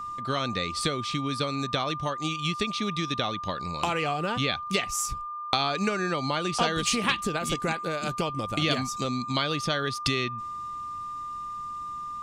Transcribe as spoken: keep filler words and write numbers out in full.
Grande. So she was on the Dolly Parton. You, you think she would do the Dolly Parton one? Ariana? Yeah. Yes. Uh, no, no, no. Miley Cyrus. Oh, she had to. That's a, grand, uh, a godmother. Yeah. Yes. M Miley Cyrus did